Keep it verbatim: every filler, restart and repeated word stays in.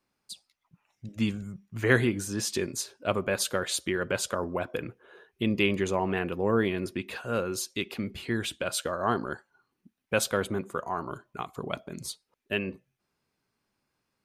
the very existence of a Beskar spear, a Beskar weapon, endangers all Mandalorians because it can pierce Beskar armor. Beskar is meant for armor, not for weapons. And